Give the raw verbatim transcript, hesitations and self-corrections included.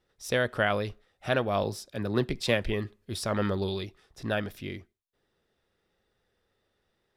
Sarah Crowley, Hannah Wells, and Olympic champion Usama Maluli, to name a few.